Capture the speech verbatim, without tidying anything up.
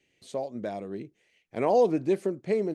Salt and Battery, and all of the different payments